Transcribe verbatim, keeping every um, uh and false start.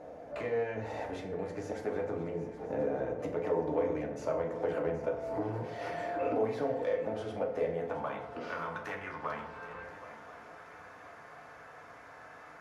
Que, imagina, a música sempre esteve dentro de mim, uh, tipo aquela do Alien, sabem, que depois rebenta. Uhum. Bom, isso é como se fosse uma ténia também, uma ténia do bem.